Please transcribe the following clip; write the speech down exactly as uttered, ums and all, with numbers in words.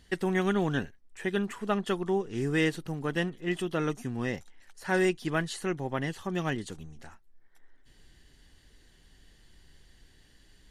대통령은 오늘 최근 초당적으로 의회에서 통과된 일조 달러 규모의 사회 기반 시설 법안에 서명할 예정입니다.